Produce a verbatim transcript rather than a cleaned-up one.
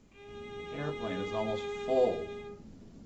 airplane is almost full.